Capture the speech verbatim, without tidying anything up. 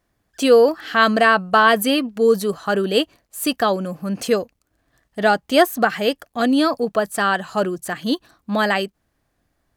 त्यो हाम्रा बाजे बोजूहरूले सिकाउनुहुन्थ्यो र त्यसबाहेक अन्य उपचारहरू चाहिँ मलाई